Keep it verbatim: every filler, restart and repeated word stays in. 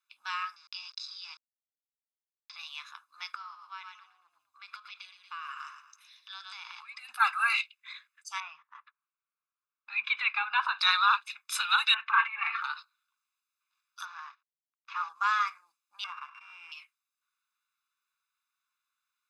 บ้างแก้เครียดอะไรอย่างเงี้ยค่ะไม่ก็วาดรูปไม่ก็ไปเดินป่าแล้วแต่อุ้ยเดินป่าด้วยใช่ค่ะเฮ้ยกิจกรรมน่าสนใจมากส่วนมากเดินป่าที่ไหนคะเอ่อแถวบ้านเนี่ยค่ะที่